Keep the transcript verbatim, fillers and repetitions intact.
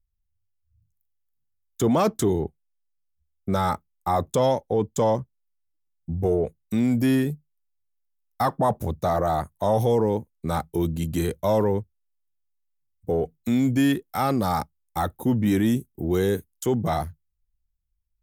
Tomato na-atọ ụtọ bụ ndị akpapụtara ọhụrụ na ogige ọrụ bụ ndị a na-akụbiri wee tụba